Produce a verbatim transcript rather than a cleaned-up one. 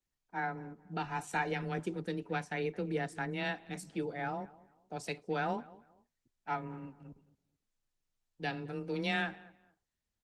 um, bahasa yang wajib untuk dikuasai itu biasanya S Q L atau S Q L, um, dan tentunya